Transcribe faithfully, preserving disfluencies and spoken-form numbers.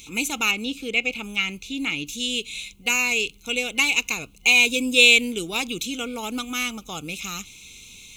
ไม่สบายนี่คือได้ไปทำงานที่ไหนที่ได้เขาเรียกว่าได้อากาศแบบแอร์เย็นๆหรือว่าอยู่ที่ร้อนๆมากๆมาก่อนไหมคะ